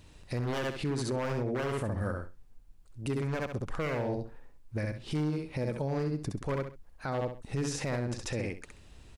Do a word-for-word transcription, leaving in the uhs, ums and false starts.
and yet he was going away from her, giving up the pearl that he had only to put out his hand to take.